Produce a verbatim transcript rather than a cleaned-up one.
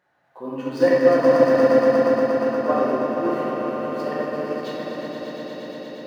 Con Giuseppe Giuseppe